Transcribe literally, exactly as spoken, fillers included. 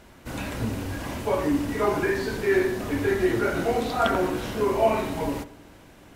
Fucking, you know, they sit there and think they better. The Most High gonna destroy all these motherfuckers.